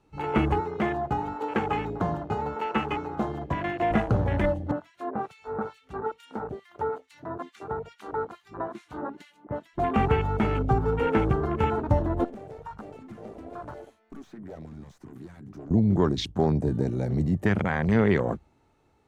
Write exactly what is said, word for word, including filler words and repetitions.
Proseguiamo il nostro viaggio lungo le sponde del Mediterraneo e oggi